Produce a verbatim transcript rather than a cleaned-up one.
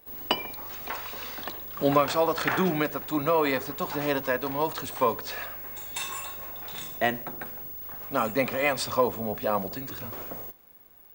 Ondanks al dat gedoe met dat toernooi heeft het toch de hele tijd door mijn hoofd gespookt. En? Nou, ik denk er ernstig over om op je aanbod in te gaan.